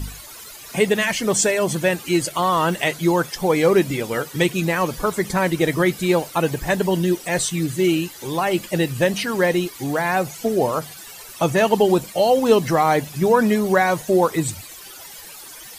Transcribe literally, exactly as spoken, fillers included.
Hey, the national sales event is on at your Toyota dealer, making now the perfect time to get a great deal on a dependable new S U V like an adventure-ready RAV four. Available with all-wheel drive, your new RAV four is